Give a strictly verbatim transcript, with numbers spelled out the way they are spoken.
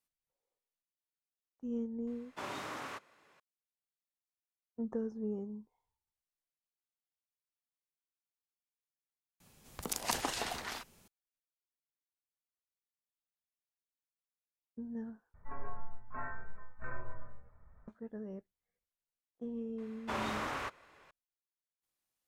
Tienes dos bien. No. Perder. Eh,